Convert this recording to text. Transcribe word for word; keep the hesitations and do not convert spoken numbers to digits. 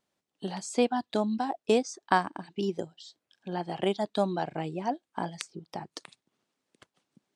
La seva tomba és a Abidos, la darrera tomba reial a la ciutat.